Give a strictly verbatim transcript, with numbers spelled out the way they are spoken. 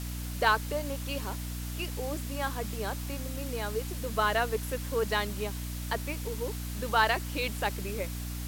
Doctor ਨੇ ਕਿਹਾ ਕੀ ਉਸ ਦੀਆਂ ਹੱਡੀਆਂ ਤਿੰਨ ਮਹੀਨਿਆਂ ਵਿੱਚ ਦੁਬਾਰਾ ਵਿਕਸਤ ਹੋ ਜਾਣਗੀਆਂ ਅਤੇ ਉਹ ਦੁਬਾਰਾ ਖੇਡ ਸਕਦੀ ਹੈ।